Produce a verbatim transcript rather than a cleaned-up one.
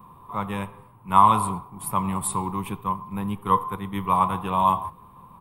v případě nálezu ústavního soudu, že to není krok, který by vláda dělala